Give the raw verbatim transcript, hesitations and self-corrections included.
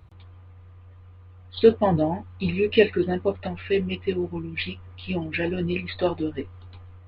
Cependant, il y eut quelques importants faits météorologiques qui ont jalonné l'histoire de Ré.